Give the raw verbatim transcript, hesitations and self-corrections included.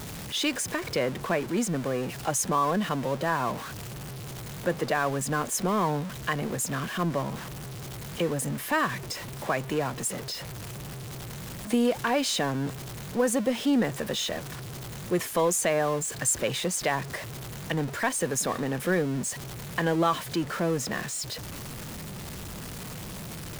She expected, quite reasonably, a small and humble Dao. But the Dao was not small, and it was not humble. It was, in fact, quite the opposite. The Aisham was a behemoth of a ship, with full sails, a spacious deck, an impressive assortment of rooms, and a lofty crow's nest.